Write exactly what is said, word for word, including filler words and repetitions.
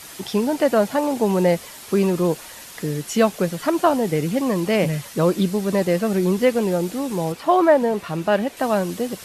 김근태 전 상임고문의 부인으로 그 지역구에서 삼선을 내리 했는데 네. 이 부분에 대해서 그리고 인재근 의원도 뭐 처음에는 반발을 했다고 하는데